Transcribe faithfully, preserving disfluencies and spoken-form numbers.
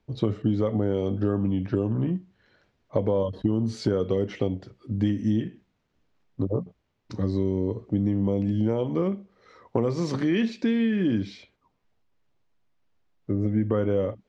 Zum Beispiel sagt man ja Germany, Germany, aber für uns ist ja Deutschland D E, ne? Also, wir nehmen mal die Niederlande und das ist richtig. Dann sind wir bei der